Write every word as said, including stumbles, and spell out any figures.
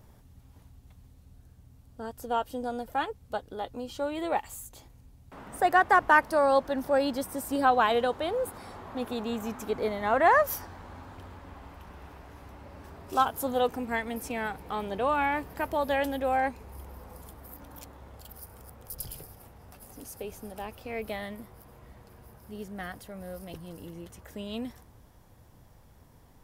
Lots of options on the front, but let me show you the rest. So I got that back door open for you just to see how wide it opens, make it easy to get in and out of. Lots of little compartments here on the door, cup holder in the door. Some space in the back here again. These mats remove, making it easy to clean.